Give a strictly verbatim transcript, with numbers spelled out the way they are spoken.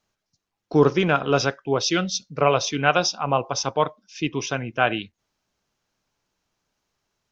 Coordina les actuacions relacionades amb el passaport fitosanitari.